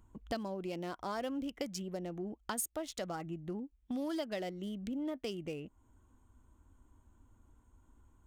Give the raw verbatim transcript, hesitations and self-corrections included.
ಗುಪ್ತಮೌರ್ಯನ ಆರಂಭಿಕ ಜೀವನವು ಅಸ್ಪಷ್ಟವಾಗಿದ್ದು, ಮೂಲಗಳಲ್ಲಿ ಭಿನ್ನತೆಯಿದೆ.